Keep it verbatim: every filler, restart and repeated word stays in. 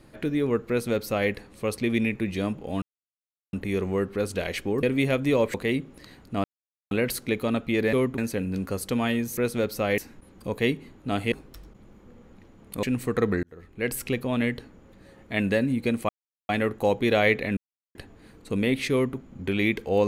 To the WordPress website, firstly we need to jump on to your WordPress dashboard. Here we have the option. Okay, now let's click on appearance and then customize WordPress website. Okay, now here option footer builder, let's click on it, and then you can find out copyright and so make sure to delete all